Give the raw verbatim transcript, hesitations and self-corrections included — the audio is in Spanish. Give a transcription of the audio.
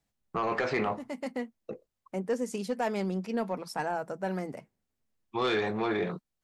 No, casi no. Entonces sí, yo también me inclino por lo salado, totalmente. Muy bien, muy bien.